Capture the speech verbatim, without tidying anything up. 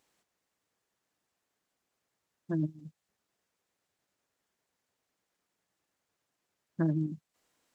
Hı hı. Hı hı.